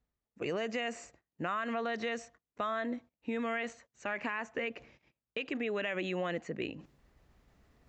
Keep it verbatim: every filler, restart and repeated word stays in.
religious, non-religious, fun, humorous, sarcastic. It can be whatever you want it to be.